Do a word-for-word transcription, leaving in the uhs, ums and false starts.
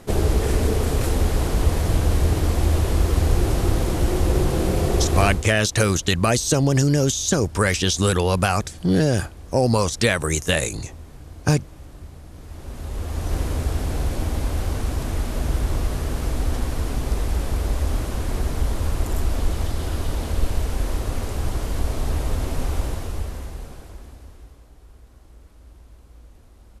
This podcast hosted by someone who knows so precious little about eh, almost everything. A